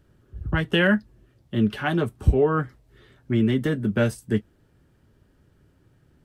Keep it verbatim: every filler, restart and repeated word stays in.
right there and kind of pour. I mean, they did the best they